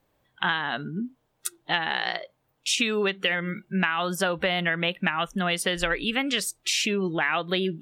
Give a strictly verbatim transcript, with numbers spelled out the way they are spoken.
um, uh, chew with their mouths open or make mouth noises or even just chew loudly